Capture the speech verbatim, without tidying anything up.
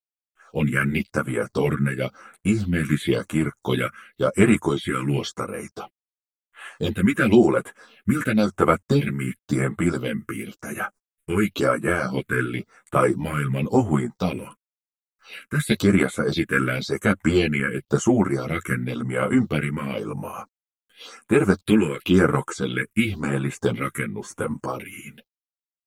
On jännittäviä torneja, ihmeellisiä kirkkoja ja erikoisia luostareita. Entä mitä luulet, miltä näyttävät termiittien pilvenpiirtäjä, oikea jäähotelli tai maailman ohuin talo? Tässä kirjassa esitellään sekä pieniä että suuria rakennelmia ympäri maailmaa. Tervetuloa kierrokselle ihmeellisten rakennusten pariin.